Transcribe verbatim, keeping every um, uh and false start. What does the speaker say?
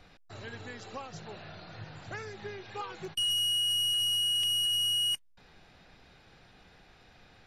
Anything's possible. Anything's possible.